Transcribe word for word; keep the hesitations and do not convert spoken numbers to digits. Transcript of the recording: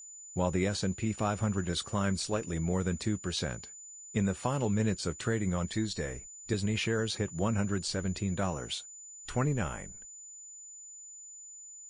while the S and P five hundred has climbed slightly more than two percent. In the final minutes of trading on Tuesday, Disney shares hit one hundred seventeen dollars and twenty-nine cents.